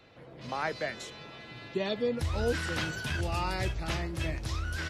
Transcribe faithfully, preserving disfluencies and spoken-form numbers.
My bench. Devin Olsen's fly tying bench.